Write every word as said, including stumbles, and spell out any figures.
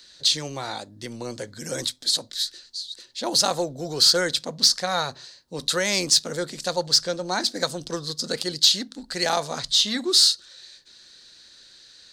tinha uma demanda grande, o pessoal já usava o Google Search para buscar o Trends, para ver o que estava buscando mais, pegava um produto daquele tipo, criava artigos,